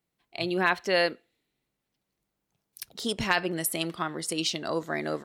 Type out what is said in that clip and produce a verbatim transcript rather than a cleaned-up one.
And you have to keep having the same conversation over and over